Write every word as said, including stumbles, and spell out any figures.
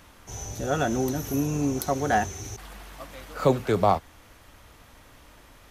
Do đó là nuôi nó cũng không có đạt. Không từ bỏ.